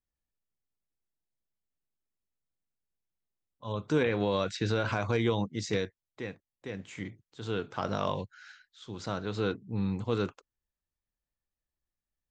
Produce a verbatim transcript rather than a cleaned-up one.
哦，对，我其实还会用一些电电锯，就是爬到树上，就是嗯，或者